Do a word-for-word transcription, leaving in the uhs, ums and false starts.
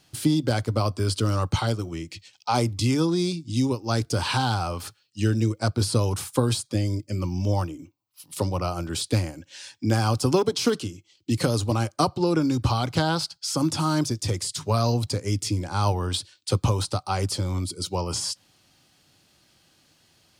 feedback about this during our pilot week. Ideally, you would like to have your new episode first thing in the morning, from what I understand. Now, it's a little bit tricky because when I upload a new podcast, sometimes it takes twelve to eighteen hours to post to iTunes as well as